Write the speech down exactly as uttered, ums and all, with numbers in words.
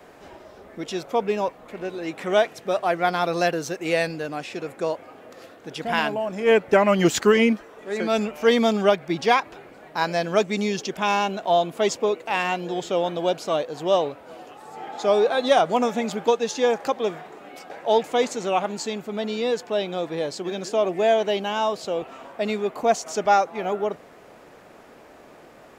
which is probably not politically correct, but I ran out of letters at the end and I should have got the Japan. Come along here, down on your screen. Freeman, so Freeman Rugby Jap, and then Rugby News Japan on Facebook and also on the website as well. So uh, yeah, one of the things we've got this year, a couple of old faces that I haven't seen for many years playing over here. So we're going to start a Where Are They Now? So any requests about, you know, what